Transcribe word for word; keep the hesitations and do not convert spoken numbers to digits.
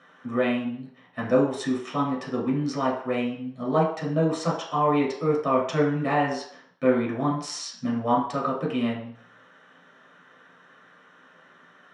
Grain, and those who flung it to the winds like rain, alike to no such aureate earth are turned as, buried once, men want dug up again.